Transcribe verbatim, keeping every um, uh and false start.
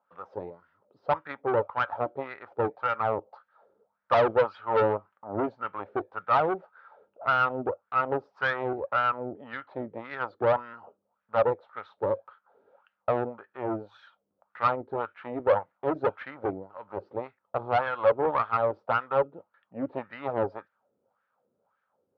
the thing. Some people are quite happy if they turn out divers who are reasonably fit to dive, and I must say um, U T D has gone that extra step and is trying to achieve, or is achieving, obviously, a higher level, a higher standard. U T D has